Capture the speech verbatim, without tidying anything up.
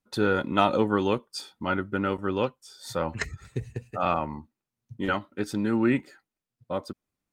to not overlooked, might have been overlooked. So, um, you know, it's a new week. Lots of